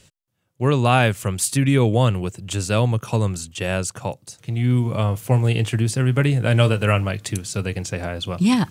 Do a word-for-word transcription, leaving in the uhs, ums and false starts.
We're live from Studio One with Giselle McCollum's Jazz Cult. Can you uh, formally introduce everybody? I know that they're on mic too, so they can say hi as well. Yeah.